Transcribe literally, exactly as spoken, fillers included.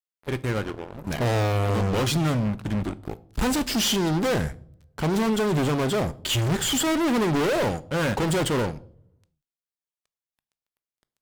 이렇게 해가지고 네. 어... 멋있는 그림도 있고. 판사 출신인데 감사원장이 되자마자 기획 수사를 하는 거예요. 네. 검찰처럼.